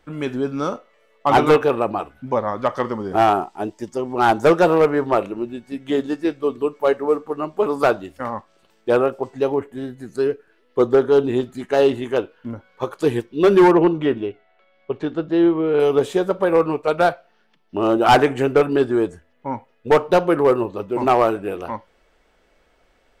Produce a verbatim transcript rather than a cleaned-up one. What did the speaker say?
मेदवेदनं आंदळकरला मारलं. बरं, जाकर्तेमध्ये. हा, आणि तिथं आंदळकरला बी मारलं. म्हणजे ती गेले ते दोन दोन पॉईंट वर पुन्हा परत आली. त्याला कुठल्या गोष्टी तिथे पदक हे ती काय ही कर फक्त हेतनं निवड होऊन गेले. पण तिथं ते रशियाचा पैलवान होता ना, अलेक्झांडर मेदवेद, मोठा पैलवान होता तो नावाजलेला.